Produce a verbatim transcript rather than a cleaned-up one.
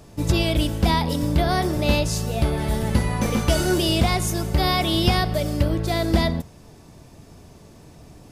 Cerita Indonesia bergembira sukaria penuh canda.